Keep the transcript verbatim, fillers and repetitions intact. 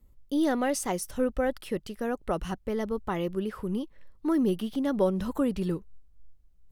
ই আমাৰ স্বাস্থ্যৰ ওপৰত ক্ষতিকাৰক প্ৰভাৱ পেলাব পাৰে বুলি শুনি মই মেগী কিনা বন্ধ কৰি দিলোঁ।